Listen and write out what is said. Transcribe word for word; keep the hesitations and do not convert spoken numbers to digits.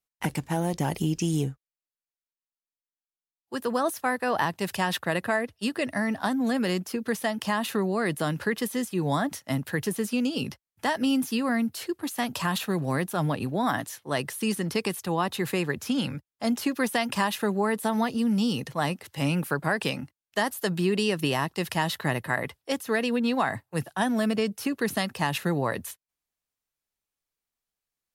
at capella dot e d u. With the Wells Fargo Active Cash Credit Card, you can earn unlimited two percent cash rewards on purchases you want and purchases you need. That means you earn two percent cash rewards on what you want, like season tickets to watch your favorite team, and two percent cash rewards on what you need, like paying for parking. That's the beauty of the Active Cash Credit Card. It's ready when you are, with unlimited two percent cash rewards.